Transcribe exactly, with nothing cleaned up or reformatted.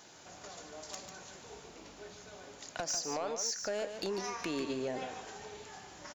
Османская империя.